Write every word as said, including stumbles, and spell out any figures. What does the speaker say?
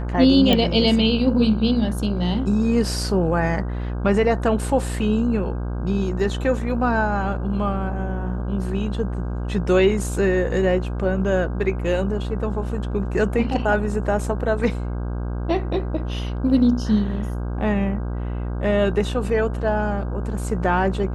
Sim, Carinha ele, é- ele é mesmo. meio ruivinho, assim, né? Isso, é. Mas ele é tão fofinho. E desde que eu vi uma, uma, um vídeo de dois eh, Red Panda brigando, eu achei tão fofo, tipo, que eu tenho que ir lá visitar só pra ver. Bonitinhos. É. É, deixa eu ver outra, outra cidade